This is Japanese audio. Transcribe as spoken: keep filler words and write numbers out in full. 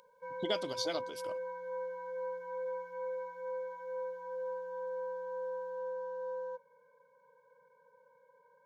怪我とかしなかったですか？